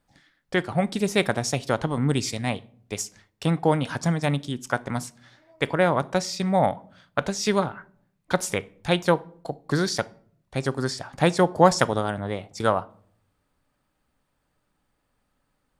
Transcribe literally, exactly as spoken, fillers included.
というか本気で成果出したい人は多分無理してないです。健康にはちゃめちゃに気使ってます。で、これは私も、私はかつて体調崩した、体調崩した、体調壊したことがあるので、違うわ。